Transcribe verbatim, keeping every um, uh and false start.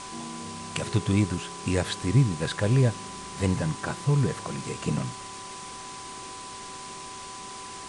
Και αυτού του είδους η αυστηρή διδασκαλία δεν ήταν καθόλου εύκολη για εκείνον.